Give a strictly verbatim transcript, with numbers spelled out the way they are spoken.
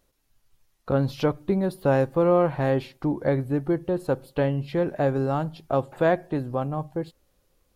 Constructing a cipher or hash to exhibit a substantial avalanche effect is one of its